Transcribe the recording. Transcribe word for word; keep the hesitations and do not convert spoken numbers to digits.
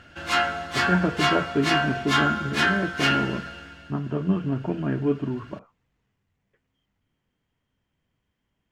Хотя государство Южный Судан и является новым, нам давно знакома его дружба.